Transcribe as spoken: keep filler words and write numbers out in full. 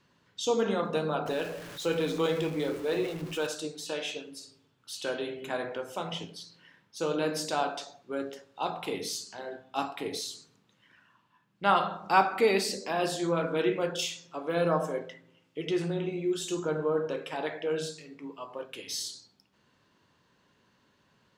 So many of them are there, so it is going to be a very interesting sessions studying character functions. So let's start with uppercase and uppercase. Now uppercase, as you are very much aware of it, it is mainly used to convert the characters into uppercase.